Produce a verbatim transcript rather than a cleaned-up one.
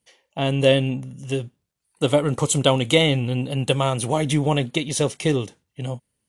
And then the the veteran puts him down again and, and demands, why do you want to get yourself killed? You know,